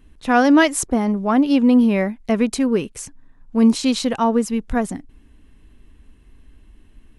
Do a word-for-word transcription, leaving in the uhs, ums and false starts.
Charlie might spend one evening here every two weeks, when she should always be present.